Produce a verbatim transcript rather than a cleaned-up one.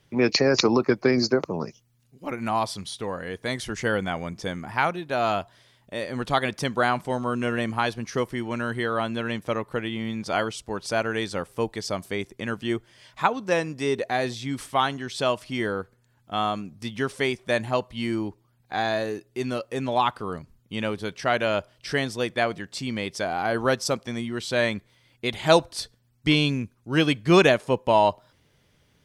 give me a chance to look at things differently. What an awesome story. Thanks for sharing that one, Tim. How did, uh, and we're talking to Tim Brown, former Notre Dame Heisman Trophy winner here on Notre Dame Federal Credit Union's Irish Sports Saturdays, our Focus on Faith interview. How then did, as you find yourself here, um, did your faith then help you uh, in the in the locker room, you know, to try to translate that with your teammates? I read something that you were saying, it helped being really good at football.